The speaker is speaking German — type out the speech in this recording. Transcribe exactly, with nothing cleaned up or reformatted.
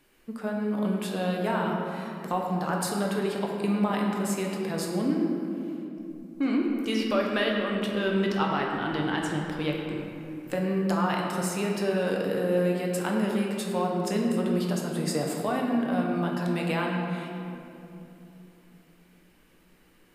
können und äh, ja, brauchen dazu natürlich auch immer interessierte Personen, hm, die sich bei euch melden und äh, mitarbeiten an den einzelnen Projekten. Wenn da Interessierte äh, jetzt angeregt worden sind, würde mich das natürlich sehr freuen. Ähm, man kann mir gern